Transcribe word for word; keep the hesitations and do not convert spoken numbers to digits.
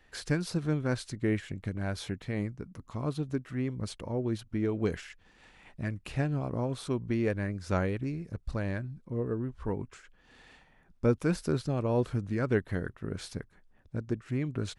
Extensive investigation can ascertain that the cause of the dream must always be a wish, and cannot also be an anxiety, a plan, or a reproach. But this does not alter the other characteristic, that the dream does